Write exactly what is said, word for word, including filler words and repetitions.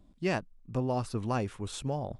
Yet the loss of life was small.